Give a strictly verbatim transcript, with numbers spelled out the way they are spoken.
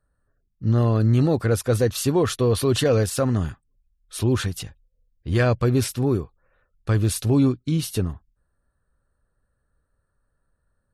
но не мог рассказать всего, что случалось со мною. Слушайте, я повествую, повествую истину.